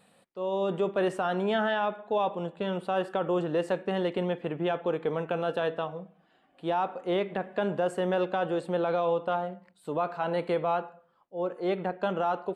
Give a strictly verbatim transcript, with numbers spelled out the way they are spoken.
तो जो परेशानियां हैं आपको, आप उनके अनुसार इसका डोज ले सकते हैं, लेकिन मैं फिर भी आपको रिकमेंड करना चाहता हूं कि आप एक ढक्कन दस एम एल का जो इसमें लगा होता है सुबह खाने के बाद, और एक ढक्कन रात को